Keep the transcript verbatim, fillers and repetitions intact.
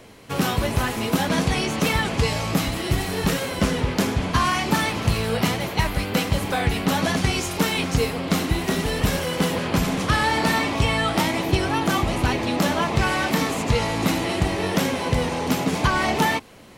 Always like me, well at least you do. I like you, and if everything is burning, well at least we do. I like you, and if you don't always like you, well I promise to. I like